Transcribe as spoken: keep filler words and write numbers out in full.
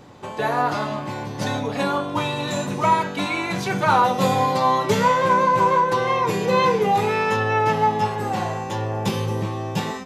Down to help with Rocky's survival. Yeah.